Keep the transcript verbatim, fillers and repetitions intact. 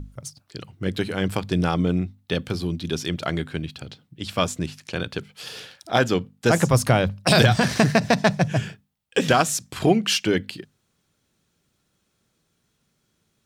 Fast. Genau. Merkt euch einfach den Namen der Person, die das eben angekündigt hat. Ich war es nicht, kleiner Tipp. Also, das, danke, Pascal. Ja. Das Prunkstück